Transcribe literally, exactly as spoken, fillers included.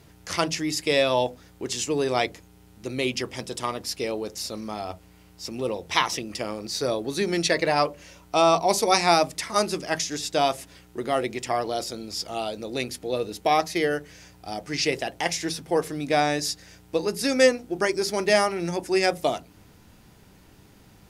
country scale, which is really like the major pentatonic scale with some uh, some little passing tones. So we'll zoom in, check it out. Uh, also, I have tons of extra stuff regarding guitar lessons uh, in the links below this box here. Uh, appreciate that extra support from you guys. But let's zoom in, we'll break this one down, and hopefully have fun.